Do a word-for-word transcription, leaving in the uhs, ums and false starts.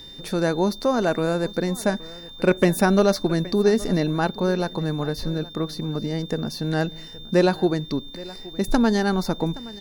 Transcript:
ocho de agosto a la rueda de prensa Repensando las Juventudes en el marco de la conmemoración del próximo Día Internacional de la Juventud. Esta mañana nos acompaña